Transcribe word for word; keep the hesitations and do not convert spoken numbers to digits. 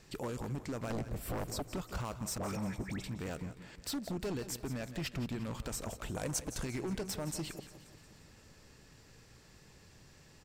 Euro mittlerweile bevorzugt durch Kartenzahlungen beglichen werden. Zu guter Letzt bemerkt die Studie noch, dass auch Kleinstbeträge unter zwanzig Euro